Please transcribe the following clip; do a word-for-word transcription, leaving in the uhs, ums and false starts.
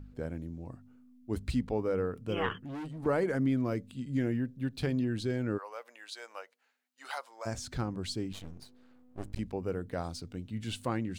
that anymore with people that are that yeah. are right. I mean, like you know, you're you're ten years in or eleven years in, like you have less conversations with people that are gossiping. You just find your